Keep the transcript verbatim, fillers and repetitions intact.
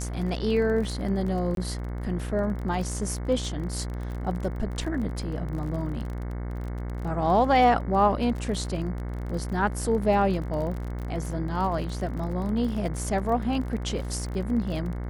and the ears and the nose confirmed my suspicions of the paternity of Maloney. But all that, while interesting, was not so valuable as the knowledge that Maloney had several handkerchiefs given him